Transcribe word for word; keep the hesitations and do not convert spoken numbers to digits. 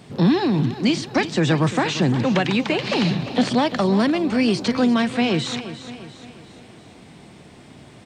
Mmm, these spritzers are refreshing. What are you thinking? It's like a lemon breeze tickling my face.